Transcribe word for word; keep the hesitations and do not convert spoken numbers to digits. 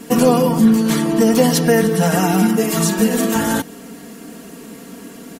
De despertar, despertar.